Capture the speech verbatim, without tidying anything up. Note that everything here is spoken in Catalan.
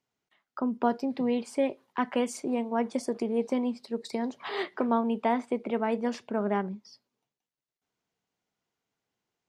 Com pot intuir-se, aquests llenguatges utilitzen instruccions com a unitats de treball dels programes.